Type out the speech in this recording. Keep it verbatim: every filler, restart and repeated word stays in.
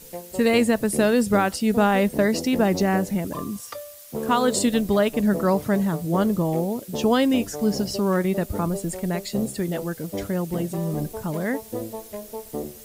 Today's episode is brought to you by Thirsty by Jazz Hammonds. College student Blake and her girlfriend have one goal: join the exclusive sorority that promises connections to a network of trailblazing women of color.